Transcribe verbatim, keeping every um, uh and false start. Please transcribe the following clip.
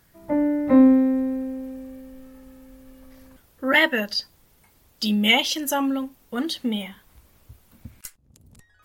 Rabbit, die Märchensammlung und mehr.